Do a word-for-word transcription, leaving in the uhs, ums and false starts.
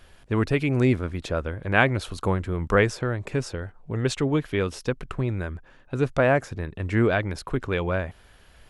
They were taking leave of each other, and Agnes was going to embrace her and kiss her, when Mister Wickfield stepped between them, as if by accident, and drew Agnes quickly away.